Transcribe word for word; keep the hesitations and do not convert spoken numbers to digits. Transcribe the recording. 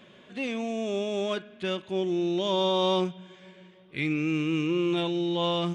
واتقوا الله إن الله